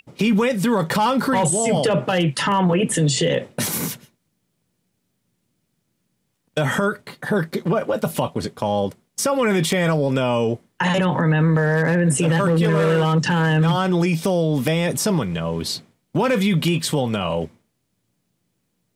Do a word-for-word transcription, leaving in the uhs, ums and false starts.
He went through a concrete all wall. All souped up by Tom Waits and shit. The Herc, Herc, what, what the fuck was it called? Someone in the channel will know. I don't remember. I haven't seen the that movie in a really long time. Non-lethal van. Someone knows. One of you geeks will know.